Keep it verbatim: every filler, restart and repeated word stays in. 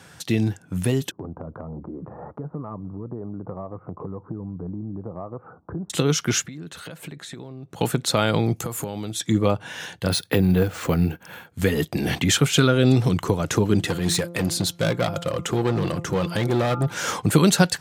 den Weltuntergang geht. Gestern Abend wurde im literarischen Kolloquium Berlin literarisch künstlerisch gespielt. Reflexion, Prophezeiung, Performance über das Ende von Welten. Die Schriftstellerin und Kuratorin Theresia Enzensberger hatte Autorinnen und Autoren eingeladen. Und für uns hat